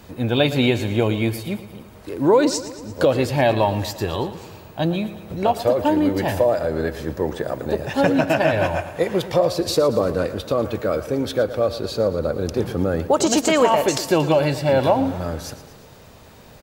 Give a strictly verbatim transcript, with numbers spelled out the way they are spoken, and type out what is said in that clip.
In the later years of your youth, you, Roy's got his hair long still, and you lost the ponytail. I told you we would fight over it if you brought it up in here. The ponytail. It was past its sell-by date. It was time to go. Things go past their sell-by date, but it did for me. What did well, you do with it? Mister Parfitt's still got his hair long. No,